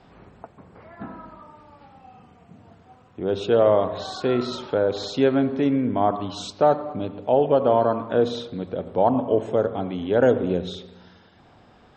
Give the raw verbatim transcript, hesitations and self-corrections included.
Josua ses vers sewentien, maar die stad met al wat daarin is, moet 'n banoffer aan die Here wees.